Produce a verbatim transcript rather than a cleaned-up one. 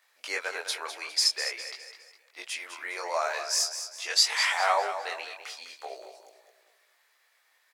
given its release date, did you realize just how many people